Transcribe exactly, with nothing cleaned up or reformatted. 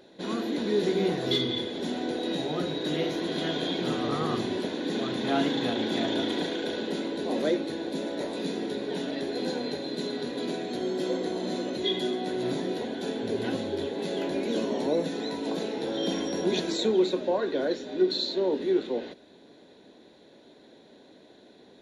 काफी म्यूजिक है और प्लेस हां और प्यारी प्यारी कैरेक्टर ओ भाई wish the zoo was apart, guys. It looks so beautiful.